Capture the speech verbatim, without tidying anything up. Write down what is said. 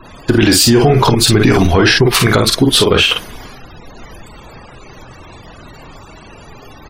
Stabilisierung kommt sie mit ihrem Heuschnupfen ganz gut zurecht.